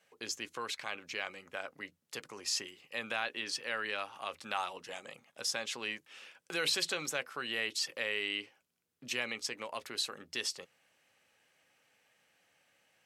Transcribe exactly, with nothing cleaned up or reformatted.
is the first kind of jamming that we typically see, and that is area of denial jamming. Essentially, there are systems that create a jamming signal up to a certain distance.